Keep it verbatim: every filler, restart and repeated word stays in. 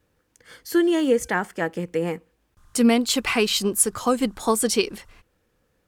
सुनिए ये स्टाफ क्या कहते हैं। Dementia patients are COVID positive.